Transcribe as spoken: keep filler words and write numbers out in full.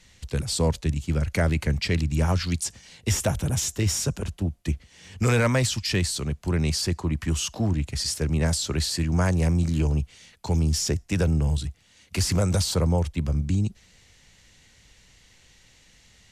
La sorte di chi varcava i cancelli di Auschwitz è stata la stessa per tutti. Non era mai successo, neppure nei secoli più oscuri, che si sterminassero esseri umani a milioni come insetti dannosi, che si mandassero a morte i bambini